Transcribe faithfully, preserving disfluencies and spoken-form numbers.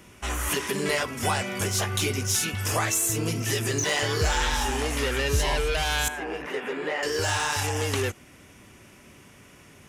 Flipping that white bitch, I get it cheap price. See me living that life. See me living that life. See me living that life.